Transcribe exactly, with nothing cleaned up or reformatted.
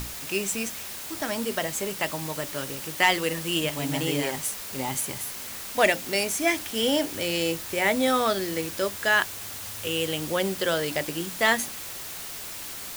¿Qué decís? Justamente para hacer esta convocatoria. ¿Qué tal? Buenos días, Buenos bienvenidas. Días. Gracias. Bueno, me decías que eh, este año le toca el encuentro de catequistas